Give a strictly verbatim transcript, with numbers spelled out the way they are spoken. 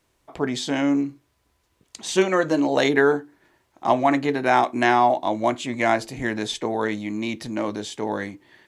pretty soon. Sooner than later. I want to get it out now. I want you guys to hear this story. You need to know this story.